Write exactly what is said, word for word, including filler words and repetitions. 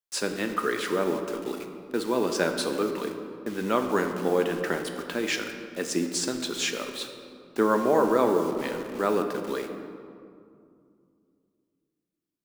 It's an increase relatively, as well as absolutely, in the number employed in transportation, as each census shows. There are more railroad men, relatively,